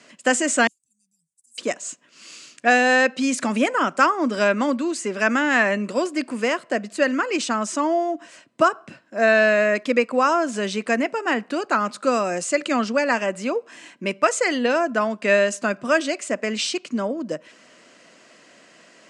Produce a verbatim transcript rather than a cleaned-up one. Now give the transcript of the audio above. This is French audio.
C'est assez simple, efficace. Euh, puis ce qu'on vient d'entendre, mon doux, c'est vraiment une grosse découverte. Habituellement, les chansons pop euh, québécoises, j'y connais pas mal toutes, en tout cas celles qui ont joué à la radio, mais pas celle-là. Donc, euh, c'est un projet qui s'appelle Chic Node.